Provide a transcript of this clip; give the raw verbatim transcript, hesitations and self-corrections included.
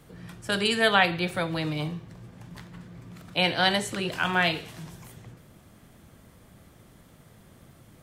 So these are like different women. And honestly, I might...